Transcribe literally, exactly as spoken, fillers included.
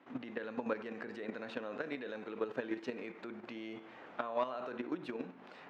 di dalam pembagian kerja internasional tadi, dalam global value chain itu di awal atau di ujung,